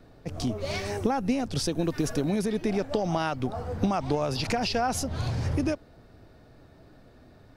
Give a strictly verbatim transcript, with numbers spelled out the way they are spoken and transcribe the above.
Aqui. Lá dentro, segundo testemunhas, ele teria tomado uma dose de cachaça e depois